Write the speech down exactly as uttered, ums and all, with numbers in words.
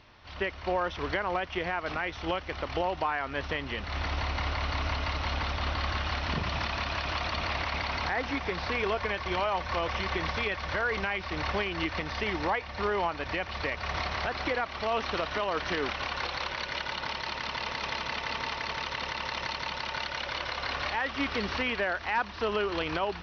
stick for us. We're going to let you have a nice look at the blow-by on this engine. As you can see, looking at the oil, folks, you can see it's very nice and clean. You can see right through on the dipstick. Let's get up close to the filler tube. As you can see, there absolutely no